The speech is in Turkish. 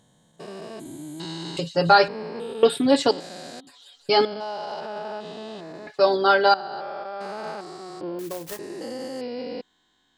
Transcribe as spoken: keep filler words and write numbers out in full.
İşte belki bürosunda çalışıyor. Yanında ve onlarla olacak.